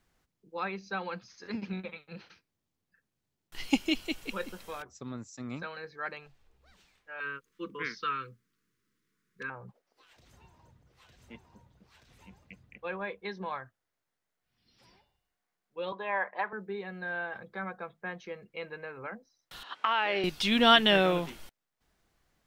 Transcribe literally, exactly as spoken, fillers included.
Why is someone singing? What the fuck? Someone's singing? Someone is running a football song down. Wait, wait, Ismar. Will there ever be an uh, gamma convention in the Netherlands? I do not know.